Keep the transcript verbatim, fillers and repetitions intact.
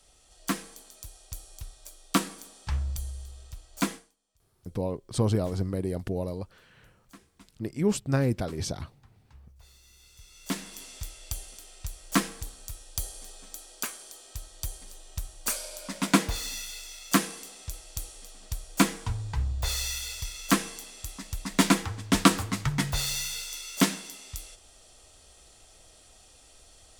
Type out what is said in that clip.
tuolla sosiaalisen median puolella, niin just näitä lisää.